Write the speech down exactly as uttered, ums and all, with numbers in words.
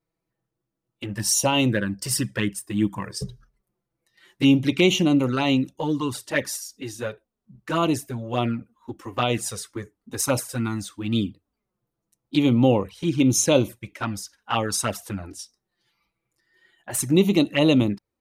in the sign that anticipates the Eucharist. The implication underlying all those texts is that God is the one who provides us with the sustenance we need. Even more, he himself becomes our sustenance. A significant element